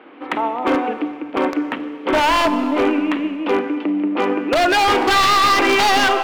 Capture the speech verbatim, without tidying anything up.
For me, no, nobody else